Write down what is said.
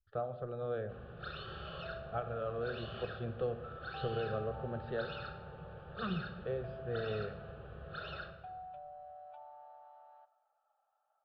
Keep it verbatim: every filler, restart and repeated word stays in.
Estábamos hablando de alrededor del diez por ciento sobre el valor comercial. Este